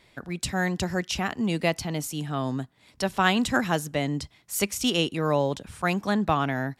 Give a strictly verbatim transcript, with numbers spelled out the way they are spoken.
returned to her Chattanooga, Tennessee home to find her husband, sixty-eight-year-old Franklin Bonner,